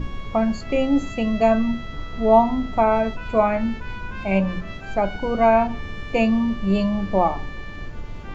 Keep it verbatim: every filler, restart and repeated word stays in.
Constance Singam, Wong Kar Chuan, and Sakura Teng Ying Hua.